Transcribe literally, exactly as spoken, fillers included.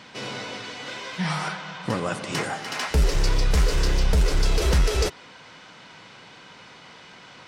We're left here.